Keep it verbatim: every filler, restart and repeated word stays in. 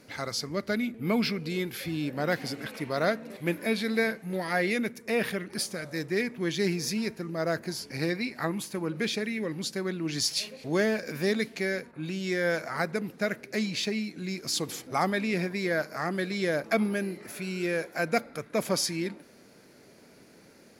الحرس الوطني موجودين في مراكز الاختبارات من أجل معاينة آخر الاستعدادات وجاهزية المراكز هذه على المستوى البشري والمستوى اللوجستي، وذلك لعدم ترك أي شيء للصدفة. العملية هذه عملية أمن في أدق التفاصيل.